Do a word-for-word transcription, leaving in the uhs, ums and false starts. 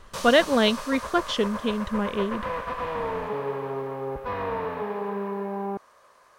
But at length reflection came to my aid.